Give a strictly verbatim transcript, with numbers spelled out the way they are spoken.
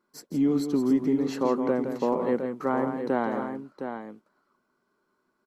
used within a short time for a prime time.